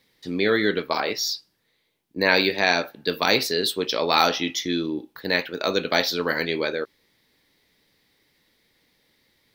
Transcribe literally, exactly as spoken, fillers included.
to mirror your device. Now you have devices, which allows you to connect with other devices around you, whether